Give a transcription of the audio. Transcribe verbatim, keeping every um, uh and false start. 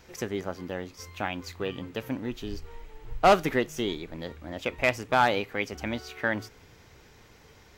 Six of these legendaries giant squid in different reaches of the Great Sea. When the when the ship passes by, it creates a ten minute current